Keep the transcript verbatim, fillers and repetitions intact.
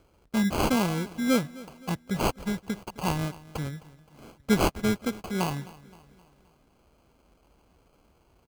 And so look at this perfect character, this perfect life.